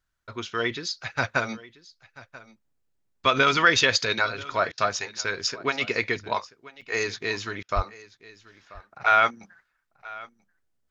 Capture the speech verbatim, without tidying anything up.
circles for ages. Um, but there was a race yesterday, now it's quite exciting. So it's, when you get a good one, it is, it is really fun. Um,